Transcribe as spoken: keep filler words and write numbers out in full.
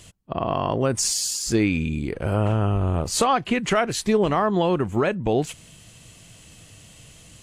Uh, let's see. Uh, saw a kid try to steal an armload of Red Bulls